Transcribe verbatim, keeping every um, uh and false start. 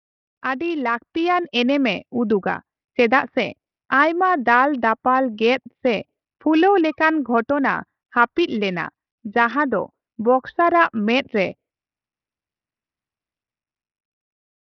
ᱟᱹᱰᱤ ᱞᱟᱹᱠᱛᱤᱭᱟᱱ ᱮᱱᱮᱢᱮ ᱩᱫᱩᱜᱟ ᱪᱮᱫᱟᱜ ᱥᱮ ᱟᱭᱢᱟ ᱫᱟᱞᱼᱫᱟᱯᱟᱞ, ᱜᱮᱫ ᱥᱮ ᱯᱷᱩᱞᱟᱹᱣ ᱞᱮᱠᱟᱱ ᱜᱷᱚᱴᱚᱱᱟ ᱦᱟᱹᱯᱤᱫ ᱞᱮᱱᱟ ᱡᱟᱦᱟᱸ ᱫᱚ ᱵᱚᱠᱥᱟᱨ ᱟᱜ ᱢᱮᱫ ᱨᱮ